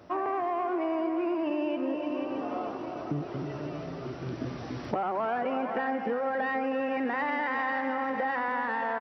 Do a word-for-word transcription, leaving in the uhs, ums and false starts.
وورث سليمان